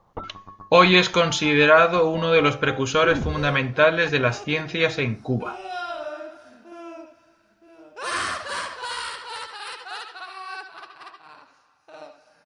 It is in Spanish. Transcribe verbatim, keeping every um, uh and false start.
Hoy es considerado uno de los precursores fundamentales de las ciencias en Cuba.